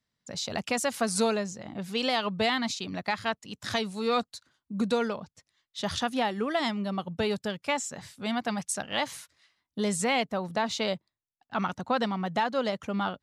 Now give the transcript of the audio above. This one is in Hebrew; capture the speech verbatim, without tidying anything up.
של הכסף הזול הזה, הביא להרבה אנשים לקחת התחייבויות גדולות, שעכשיו יעלו להם גם הרבה יותר כסף, ואם אתה מצרף לזה את העובדה שאמרת קודם, המדד עולה, כלומר,